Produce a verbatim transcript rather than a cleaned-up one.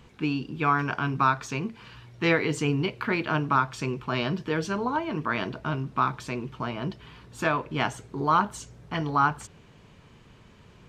the yarn unboxing. There is a Knit Crate unboxing planned. There's a Lion Brand unboxing planned. So yes, lots and lots.